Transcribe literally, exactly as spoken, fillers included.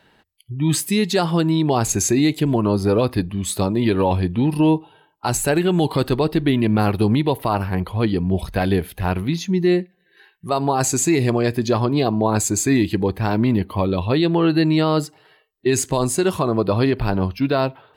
دوستی جهانی مؤسسه‌ایه که مناظرات دوستانه راه دور رو از طریق مکاتبات بین مردمی با فرهنگ‌های مختلف ترویج میده و مؤسسه حمایت جهانی هم مؤسسه‌ایه که با تأمین کالاهای مورد نیاز اسپانسر خانواده‌های پناهجو در